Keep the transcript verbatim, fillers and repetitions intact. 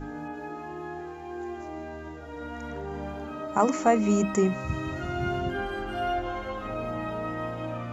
Алфавиты.